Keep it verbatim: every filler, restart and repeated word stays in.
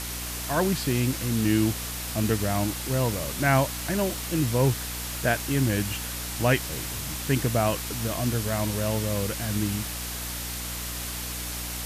are we seeing a new Underground Railroad? Now, I don't invoke that image lightly. Think about the Underground Railroad and the